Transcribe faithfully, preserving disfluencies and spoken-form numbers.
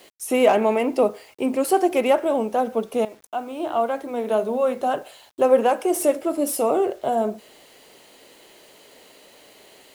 Sí, al momento. Incluso te quería preguntar, porque a mí, ahora que me gradúo y tal, la verdad que ser profesor, eh,